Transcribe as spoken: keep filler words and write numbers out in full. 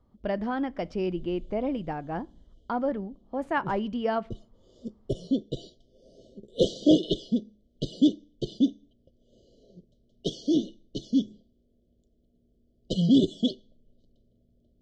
ಪ್ರಧಾನ ಕಚೇರಿಗೆ ತೆರಳಿದಾಗ ಅವರು ಹೊಸ ಐಡಿಯಾ